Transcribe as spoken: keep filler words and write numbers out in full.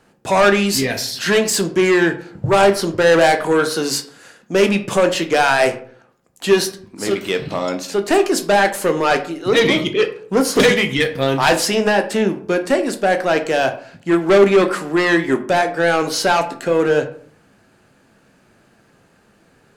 parties, yes. drink some beer, ride some bareback horses, maybe punch a guy. Just maybe so, get punched. So take us back from like maybe get let's maybe look, get punched. I've seen that too, but take us back like uh, your rodeo career, your background, South Dakota.